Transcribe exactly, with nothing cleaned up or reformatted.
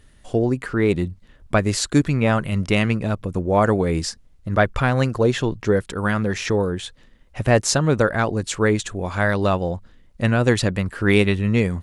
wholly created by the scooping out and damming up of the waterways and by piling glacial drift around their shores, have had some of their outlets raised to a higher level, and others have been created anew.